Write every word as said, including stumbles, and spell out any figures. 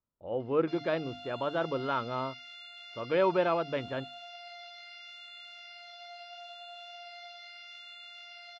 हो वर्ग काय नुस्त्या बाजार भरला हांगां? सगळे उबे रावात बँचांचेर.